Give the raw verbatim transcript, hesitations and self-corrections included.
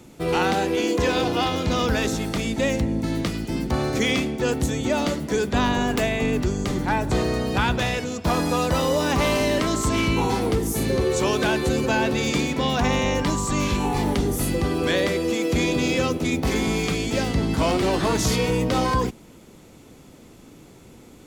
愛情のレシピできっと強くなれるはず。食べる心はヘルシー、育つバディもヘルシー。目利きにお聞きよこの星の